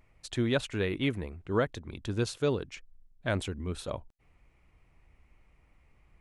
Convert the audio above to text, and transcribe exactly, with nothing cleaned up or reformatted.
to yesterday evening directed me to this village," answered Muso.